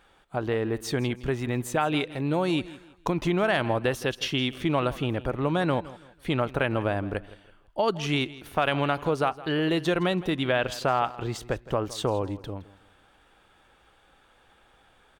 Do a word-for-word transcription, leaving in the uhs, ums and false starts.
alle elezioni presidenziali e noi continueremo ad esserci fino alla fine, perlomeno fino al tre novembre. Oggi faremo una cosa leggermente diversa rispetto al solito.